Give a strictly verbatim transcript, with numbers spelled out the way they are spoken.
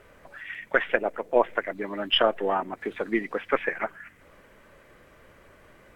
Questa è la proposta che abbiamo lanciato a Matteo Salvini questa sera.